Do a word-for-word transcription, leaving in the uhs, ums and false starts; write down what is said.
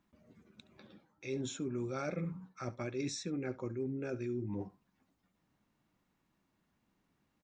En su lugar, aparece una columna de humo.